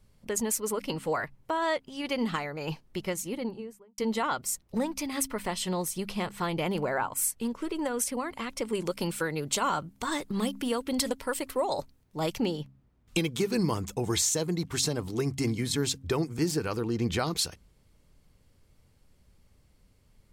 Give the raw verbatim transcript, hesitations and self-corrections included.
business was looking for. But you didn't hire me because you didn't use LinkedIn Jobs. LinkedIn has professionals you can't find anywhere else, including those who aren't actively looking for a new job, but might be open to the perfect role, like me. In a given month, over seventy percent of LinkedIn users don't visit other leading job sites.